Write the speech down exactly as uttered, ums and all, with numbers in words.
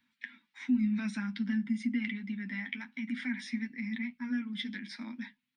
Fu invasato dal desiderio di vederla e di farsi vedere alla luce del sole.